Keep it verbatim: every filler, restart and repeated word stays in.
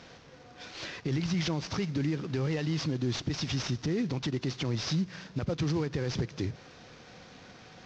Et l'exigence stricte de, de réalisme et de spécificité, dont il est question ici, n'a pas toujours été respectée.